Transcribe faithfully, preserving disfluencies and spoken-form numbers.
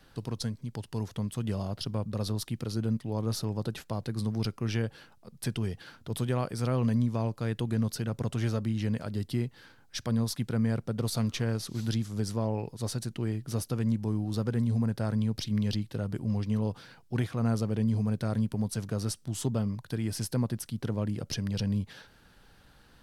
stoprocentní podporu v tom, co dělá. Třeba brazilský prezident Lula da Silva teď v pátek znovu řekl, že, cituji, to, co dělá Izrael, není válka, je to genocida, protože zabíjí ženy a děti. Španělský premiér Pedro Sánchez už dřív vyzval, zase cituji, k zastavení bojů, zavedení humanitárního příměří, které by umožnilo urychlené zavedení humanitární pomoci v Gaze způsobem, který je systematický, trvalý a přiměřený.